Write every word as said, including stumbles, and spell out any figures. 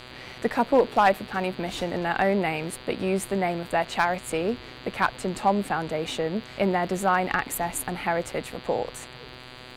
The couple applied for planning permission in their own names but used the name of their charity, the Captain Tom Foundation, in their Design Access and Heritage report.